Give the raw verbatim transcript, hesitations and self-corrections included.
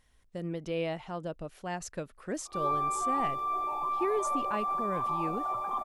Then Medea held up a flask of crystal and said, "Here is the ichor of youth.